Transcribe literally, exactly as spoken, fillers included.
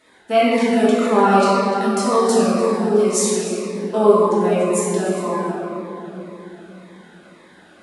Then Clifford cried and told her the whole history, all the ravens had done for her.